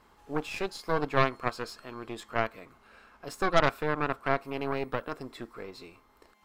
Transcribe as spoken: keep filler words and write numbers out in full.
which should slow the drawing process and reduce cracking. I still got a fair amount of cracking anyway, but nothing too crazy.